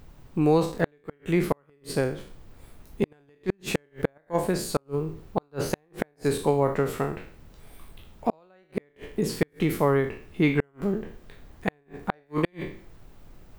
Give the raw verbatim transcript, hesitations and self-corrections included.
most eloquently for himself in a little shed back of his saloon on the San Francisco waterfront. "All I get is fifty for it," he grumbled, "and I wouldn't